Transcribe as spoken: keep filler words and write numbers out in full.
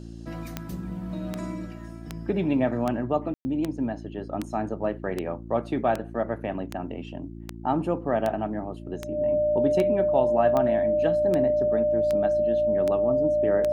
Good evening, everyone, and welcome to Mediums and Messages on Signs of Life Radio, brought to you by the Forever Family Foundation. I'm Joe Peretta, and I'm your host for this evening. We'll be taking your calls live on air in just a minute to bring through some messages from your loved ones and spirits